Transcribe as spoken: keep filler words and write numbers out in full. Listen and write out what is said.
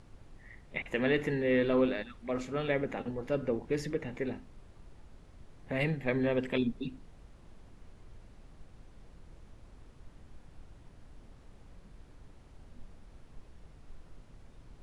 احتماليه ان لو لو برشلونه لعبت على المرتده وكسبت هتلعب. فاهم فاهم اللي انا بتكلم فيه.